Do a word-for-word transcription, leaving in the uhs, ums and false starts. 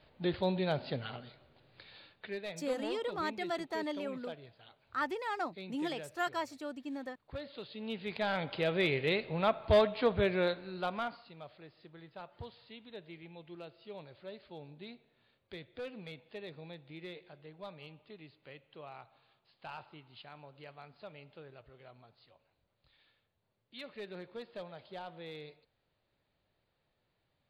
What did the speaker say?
ചെറിയൊരു മാറ്റം വരുത്താനല്ലേ ഉള്ളൂ, അതിനാണോ നിങ്ങൾ എക്സ്ട്രാ കാശ് ചോദിക്കുന്നത്? per permettere, come dire, adeguamenti rispetto a stati, diciamo, di avanzamento della programmazione. Io credo che questa è una chiave